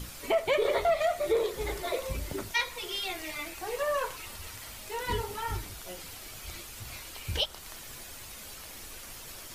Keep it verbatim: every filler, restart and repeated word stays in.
Ah, sige yan na. Ano? Kaya ano ka?